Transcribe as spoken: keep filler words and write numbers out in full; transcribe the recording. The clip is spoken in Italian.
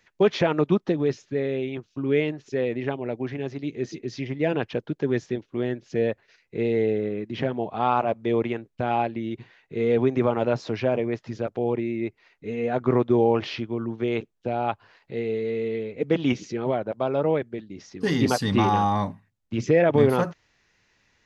Poi c'hanno tutte queste influenze, diciamo, la cucina sili- eh, si- siciliana c'ha tutte queste influenze, eh, diciamo, arabe, orientali, eh, quindi vanno ad associare questi sapori, eh, agrodolci con l'uvetta. Eh, è bellissimo, guarda, Ballarò è bellissimo, di Sì, sì, mattina. ma, Di sera ma poi un altro. infatti